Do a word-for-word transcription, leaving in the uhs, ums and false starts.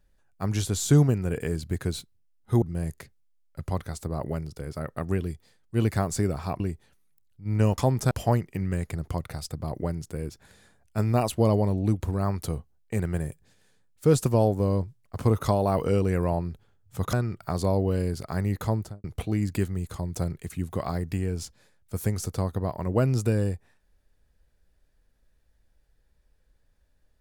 I'm just assuming that it is, because who would make a podcast about Wednesdays? I, I really, really can't see that happening. No content point in making a podcast about Wednesdays. And that's what I want to loop around to in a minute. First of all, though, I put a call out earlier on for content. As always, I need content. Please give me content if you've got ideas for things to talk about on a Wednesday.